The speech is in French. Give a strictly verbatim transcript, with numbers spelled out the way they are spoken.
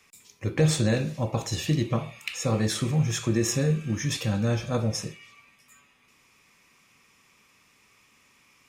Le personnel, en partie philippin, servait souvent jusqu'au décès ou jusqu'à un âge avancé.